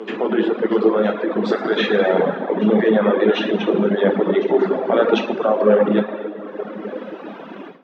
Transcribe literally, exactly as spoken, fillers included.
podejść do tego zadania tylko w zakresie odnowienia nawierzchni czy odnowienia chodników, ale też poprawy